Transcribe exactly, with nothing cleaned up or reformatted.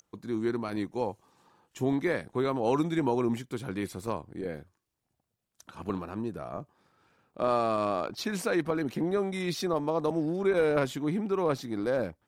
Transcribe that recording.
것들이 의외로 많이 있고 좋은 게 거기 가면 어른들이 먹을 음식도 잘 돼 있어서 예 가볼만 합니다. 아, 칠사이팔 님 갱년기 신 엄마가 너무 우울해하시고 힘들어하시길래